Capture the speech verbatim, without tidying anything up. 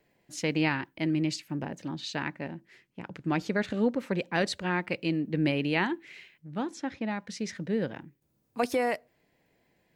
het C D A en minister van Buitenlandse Zaken ja, op het matje werd geroepen voor die uitspraken in de media. Wat zag je daar precies gebeuren? Wat je